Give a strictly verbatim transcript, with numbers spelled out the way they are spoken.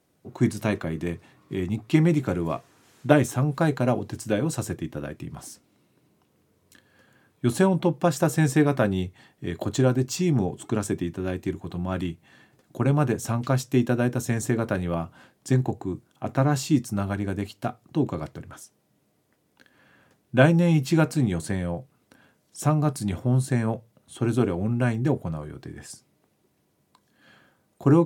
クイズ大会で、えー、日経メディカルはだいさんかいからお手伝いをさせていただいています。予選を突破した先生方に、えー、こちらでチームを作らせていただいていることもあり、これまで参加していただいた先生方には全国新しいつながりができたと伺っております。来年いちがつに予選を、さんがつに本選をそれぞれオンラインで行う予定です。これを